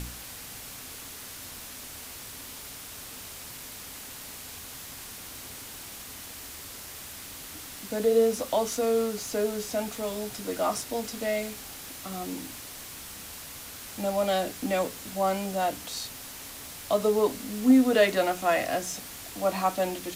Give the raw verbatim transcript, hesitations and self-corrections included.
But it is also so central to the gospel today. Um, and I want to note one that, although we would identify as what happened between